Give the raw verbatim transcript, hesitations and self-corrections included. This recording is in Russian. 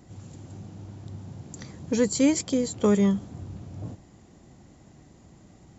житейские истории